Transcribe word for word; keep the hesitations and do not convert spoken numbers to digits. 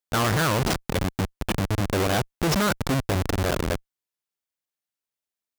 Our house, the last, does not do something that way.